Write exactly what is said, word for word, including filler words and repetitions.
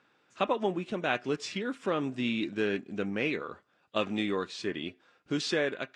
How about when we come back, let's hear from the, the, the mayor of New York City, who said a